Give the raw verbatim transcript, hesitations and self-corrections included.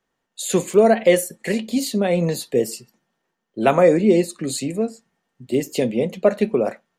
Su flora es riquísima en especies, la mayoría exclusivas de este ambiente particular.